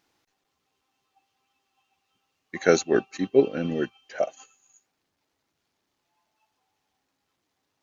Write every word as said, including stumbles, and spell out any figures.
Because we're people and we're tough.